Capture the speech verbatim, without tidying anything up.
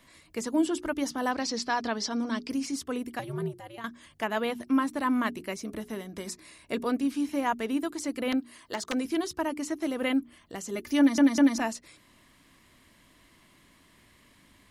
que según sus propias palabras está atravesando una crisis política y humanitaria cada vez más dramática y sin precedentes. El pontífice ha pedido que se creen las condiciones para que se celebren las elecciones.